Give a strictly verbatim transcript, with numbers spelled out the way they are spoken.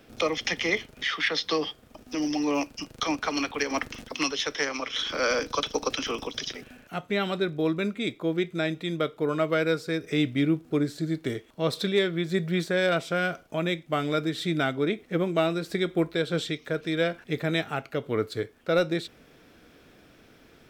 তরফ থেকে সুস্বাস্থ্য এবং মঙ্গল কামনা করে আমার আপনাদের সাথে আমার কথোপকথন শুরু করতে চাই। আপনি আমাদের বলবেন কি কোভিড নাইন্টিন বা করোনা ভাইরাসের এই বিরূপ পরিস্থিতিতে অস্ট্রেলিয়া ভিজিট ভিসায় আসা অনেক বাংলাদেশি নাগরিক এবং বাংলাদেশ থেকে পড়তে আসা শিক্ষার্থীরা এখানে আটকা পড়েছে, তারা দেশ